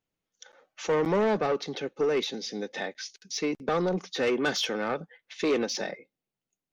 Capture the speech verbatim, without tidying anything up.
For more about interpolations in the text, see Donald J. Mastronarde, Fee and Essay.